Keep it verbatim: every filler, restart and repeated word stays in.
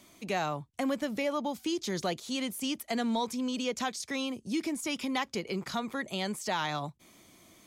Go. And with available features like heated seats and a multimedia touchscreen, you can stay connected in comfort and style.